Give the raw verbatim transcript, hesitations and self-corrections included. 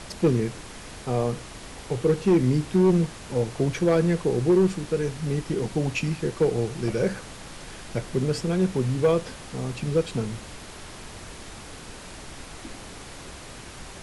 splnit. A oproti mýtům o koučování jako oboru jsou tady mýty o koučích jako o lidech. Tak pojďme se na ně podívat, čím začneme.